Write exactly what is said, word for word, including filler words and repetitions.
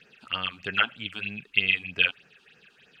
Um, they're not even in the